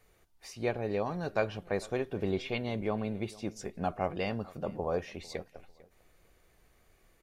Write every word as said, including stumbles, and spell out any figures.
В Сьерра-Леоне также происходит увеличение объема инвестиций, направляемых в добывающий сектор.